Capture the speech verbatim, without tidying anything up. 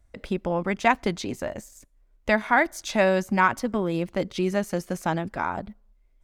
people rejected Jesus. Their hearts chose not to believe that Jesus is the Son of God.